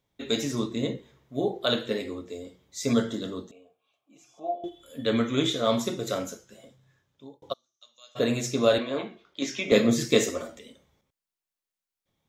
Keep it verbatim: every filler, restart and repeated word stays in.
Patches होते हैं वो अलग तरह के होते हैं, सिमेट्रिकल होते हैं, इसको डर्मेटोलॉजिस्ट आराम से पहचान सकते हैं। तो अब बात करेंगे इसके बारे में हम कि इसकी डायग्नोसिस कैसे बनाते हैं।